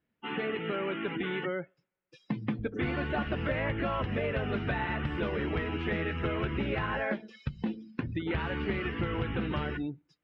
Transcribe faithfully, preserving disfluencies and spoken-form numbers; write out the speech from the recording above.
Faded fur with the beaver. The beaver thought the bear coat made him look bad, so he went and traded fur with the otter. The otter traded fur with the marten.